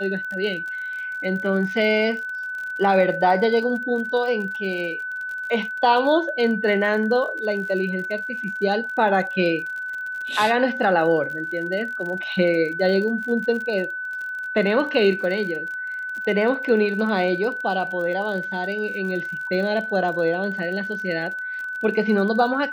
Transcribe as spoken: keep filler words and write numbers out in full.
código está bien. Entonces, la verdad ya llega un punto en que estamos entrenando la inteligencia artificial para que haga nuestra labor, ¿me entiendes? Como que ya llega un punto en que tenemos que ir con ellos, tenemos que unirnos a ellos para poder avanzar en, en el sistema, para poder avanzar en la sociedad, porque si no nos vamos a